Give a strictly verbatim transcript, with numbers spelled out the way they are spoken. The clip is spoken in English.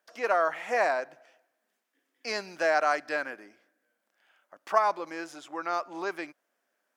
get our head in that identity. Our problem is, is we're not living